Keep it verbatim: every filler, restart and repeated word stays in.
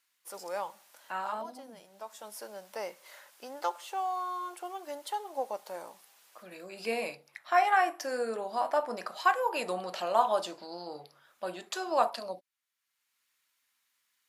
쓰고요. 아. 나머지는 인덕션 쓰는데 인덕션 저는 괜찮은 것 같아요. 그래요? 이게 하이라이트로 하다 보니까 화력이 너무 달라가지고 막 유튜브 같은 거